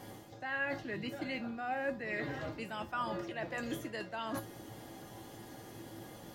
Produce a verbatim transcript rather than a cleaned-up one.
Le défilé de mode, les enfants ont pris la peine aussi de danser.